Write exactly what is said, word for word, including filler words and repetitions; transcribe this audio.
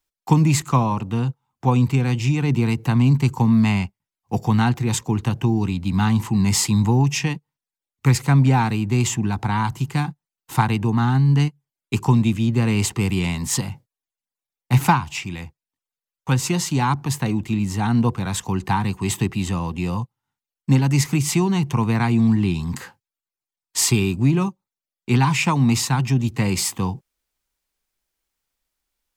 Con Discord puoi interagire direttamente con me o con altri ascoltatori di Mindfulness in Voce per scambiare idee sulla pratica, fare domande e condividere esperienze. È facile. Qualsiasi app stai utilizzando per ascoltare questo episodio, nella descrizione troverai un link. Seguilo e lascia un messaggio di testo